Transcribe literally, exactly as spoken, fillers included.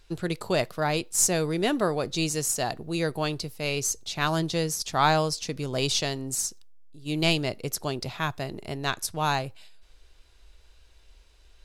pretty quick, right? So remember what Jesus said. We are going to face challenges, trials, tribulations, you name it, it's going to happen. And that's why